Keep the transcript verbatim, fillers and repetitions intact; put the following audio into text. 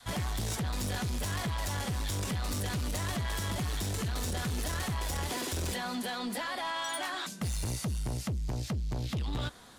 Down, down, da da da.